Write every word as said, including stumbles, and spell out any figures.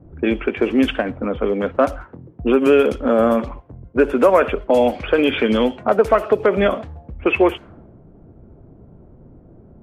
czyli przecież mieszkańcy naszego miasta, żeby e, decydować o przeniesieniu, a de facto pewnie w przyszłości